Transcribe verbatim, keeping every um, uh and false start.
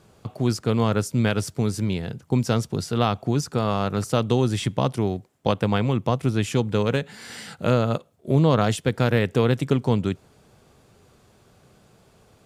acuz că nu, a răs- nu mi-a răspuns mie. Cum ți-am spus, la acuz că a lăsat douăzeci și patru, poate mai mult, patruzeci și opt de ore, uh, un oraș pe care teoretic îl conduce